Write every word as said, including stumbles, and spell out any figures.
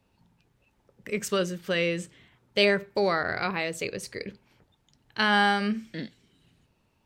explosive plays. Therefore, Ohio State was screwed. Um, mm.